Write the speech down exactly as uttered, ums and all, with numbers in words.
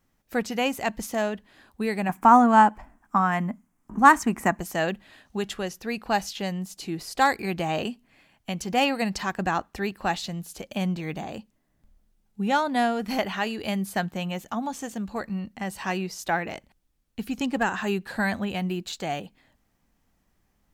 For today's episode, we are going to follow up on last week's episode, which was three questions to start your day. And today we're going to talk about three questions to end your day. We all know that how you end something is almost as important as how you start it. If you think about how you currently end each day,